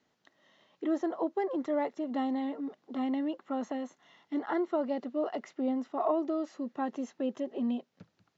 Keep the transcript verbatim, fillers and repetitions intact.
It was an open, interactive, dynam- dynamic process, an unforgettable experience for all those who participated in it.